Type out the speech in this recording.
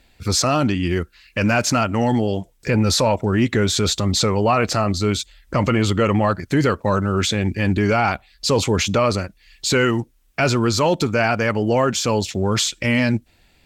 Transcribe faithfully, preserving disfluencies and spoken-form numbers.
assigned to you. And that's not normal in the software ecosystem. So a lot of times those companies will go to market through their partners and, and do that. Salesforce doesn't. So as a result of that, they have a large sales force, and